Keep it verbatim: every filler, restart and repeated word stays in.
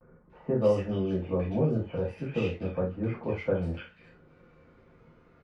Все должны иметь возможность рассчитывать на поддержку остальных.